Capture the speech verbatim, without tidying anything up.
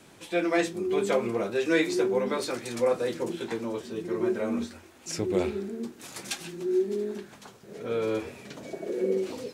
Nu mai spun, toți au zburat. Deci nu există porumbel să nu fi zburat aici opt sute nouă sute de kilometri anul ăsta. Super! Uh,